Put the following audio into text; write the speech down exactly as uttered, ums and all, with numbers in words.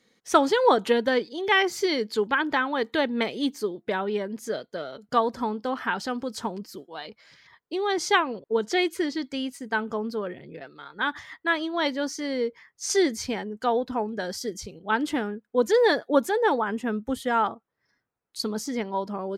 首先我觉得应该是主办单位对每一组表演者的沟通都好像不充足欸，因为像我这一次是第一次当工作人员嘛，那那因为就是事前沟通的事情完全我真的我真的完全不需要什么事前沟通，我